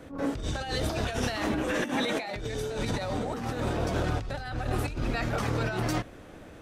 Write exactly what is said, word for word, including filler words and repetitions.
Talán ezt inkább ne klikáljuk ezt a videót. Talán majd az Inkinek, amikor a